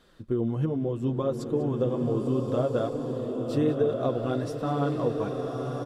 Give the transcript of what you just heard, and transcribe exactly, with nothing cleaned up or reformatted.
په یو مهمه موضوع بحث کوو. دغه موضوع دا ده چې د افغانستان او